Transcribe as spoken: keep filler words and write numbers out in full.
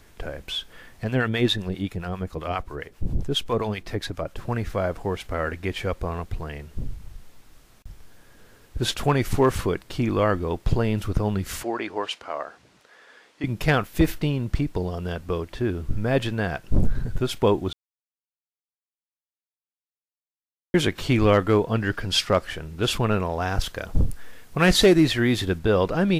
types, and they're amazingly economical to operate. This boat only takes about twenty-five horsepower to get you up on a plane. This twenty-four foot Key Largo planes with only forty horsepower. You can count fifteen people on that boat too. Imagine that. This boat was... Here's a Key Largo under construction, this one in Alaska. When I say these are easy to build, I mean